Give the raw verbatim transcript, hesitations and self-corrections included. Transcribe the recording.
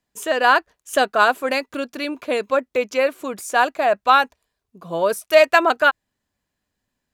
सराक सकाळफुडें कृत्रीम खेळपट्टेचेर फुटसाल खेळपांत घोस्त येता म्हाका.